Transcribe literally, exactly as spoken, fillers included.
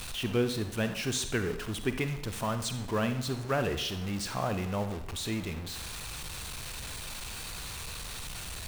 Chibo's adventurous spirit was beginning to find some grains of relish in these highly novel proceedings.